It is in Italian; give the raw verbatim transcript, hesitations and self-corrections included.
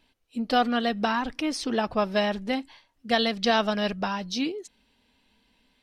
Intorno alle barche, sull'acqua verde, galleggiavano erbaggi,